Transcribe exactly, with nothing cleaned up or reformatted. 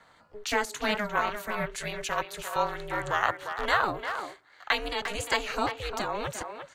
just wait around for your dream job to fall in your lap. No, I mean, at least I hope you don't.